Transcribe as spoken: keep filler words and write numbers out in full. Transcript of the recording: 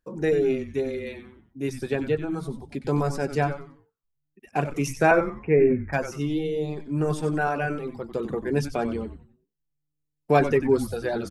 de, de, de esto, ya yéndonos un poquito más allá, artistas que casi no sonaran en cuanto al rock en español, ¿cuál te gusta? O sea, los